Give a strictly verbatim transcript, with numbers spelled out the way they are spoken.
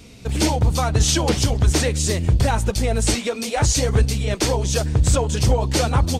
The fuel providing short jurisdiction. Past the panacea, me, I share in the ambrosia. Soldier draw a gun, I pull